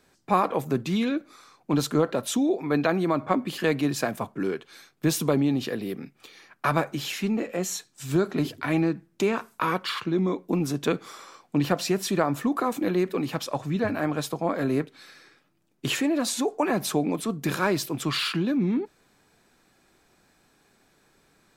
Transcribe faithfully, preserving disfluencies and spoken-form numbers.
part of the deal und das gehört dazu. Und wenn dann jemand pumpig reagiert, ist er einfach blöd. Wirst du bei mir nicht erleben. Aber ich finde es wirklich eine derart schlimme Unsitte. Und ich habe es jetzt wieder am Flughafen erlebt und ich habe es auch wieder in einem Restaurant erlebt. Ich finde das so unerzogen und so dreist und so schlimm.